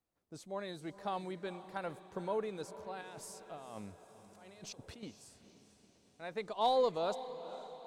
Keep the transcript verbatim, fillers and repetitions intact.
This morning as we come, we've been kind of promoting this class, um, financial peace. And I think all of us